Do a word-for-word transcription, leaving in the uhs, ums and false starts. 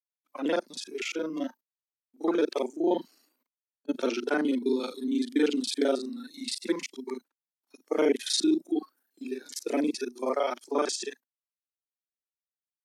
понятно совершенно. Более того, это ожидание было неизбежно связано и с тем, чтобы отправить в ссылку или отстранить от двора, от власти